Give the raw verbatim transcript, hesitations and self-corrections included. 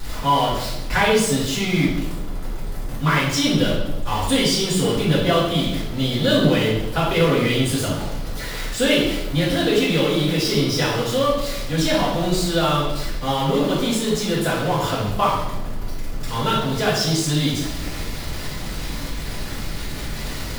哦开始去买进的啊最新锁定的标的，你认为它背后的原因是什么？所以你要特别去留意一个现象。我说有些好公司啊，啊如果第四季的展望很棒，好、啊，那股价其实